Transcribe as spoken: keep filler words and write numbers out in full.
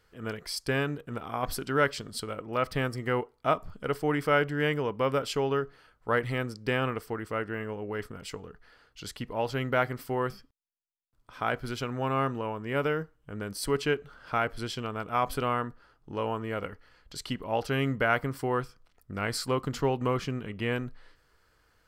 and then extend in the opposite direction. So that left hand's can go up at a forty-five degree angle above that shoulder, right hand's down at a forty-five degree angle away from that shoulder. Just keep alternating back and forth. High position on one arm, low on the other, and then switch it. High position on that opposite arm, low on the other. Just keep alternating back and forth. Nice slow controlled motion again.